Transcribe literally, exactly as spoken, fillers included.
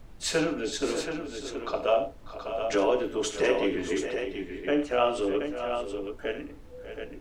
sırf sırf sırf kadar kadar cevap dostu dedi yüzü. Ben kiraz olup kiraz olup ben